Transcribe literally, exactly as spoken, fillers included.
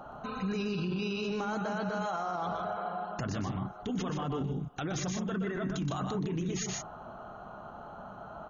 तर्जमा, तुम फरमा दो अगर समुद्र मेरे रब की बातों के लिए